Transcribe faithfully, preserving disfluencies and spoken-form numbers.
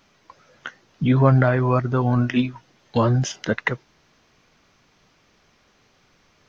You and I were the only ones that kept